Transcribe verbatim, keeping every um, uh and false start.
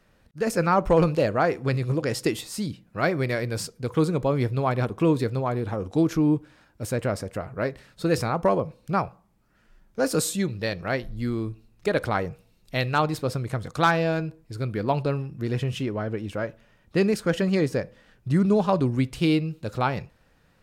That's another problem there, right? When you look at stage C, right? When you're in the, the closing appointment, you have no idea how to close, you have no idea how to go through, et cetera, et cetera, right? So that's another problem. Now, let's assume then, right, you get a client, and now this person becomes your client, it's going to be a long-term relationship, whatever it is, right? Then next question here is that, do you know how to retain the client?